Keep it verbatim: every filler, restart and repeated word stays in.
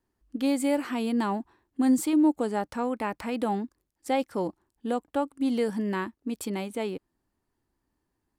गेजेर हायेनाव मोनसे मख'जाथाव दाथाय दं, जायखौ लकतक बिलो होनना मिथिनाय जायो।